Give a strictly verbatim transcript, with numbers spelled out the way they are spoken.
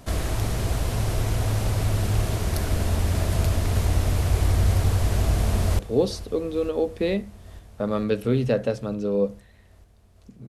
Brust irgend so eine O P, weil man befürchtet hat, dass man so